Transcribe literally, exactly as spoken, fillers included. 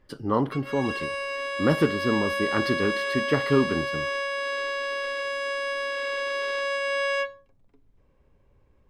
nonconformity. Methodism was the antidote to Jacobinism.